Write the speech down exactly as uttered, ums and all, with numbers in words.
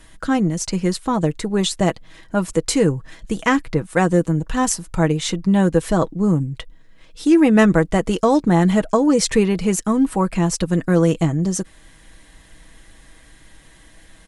kindness to his father to wish that, of the two, the active rather than the passive party should know the felt wound. He remembered that the old man had always treated his own forecast of an early end as a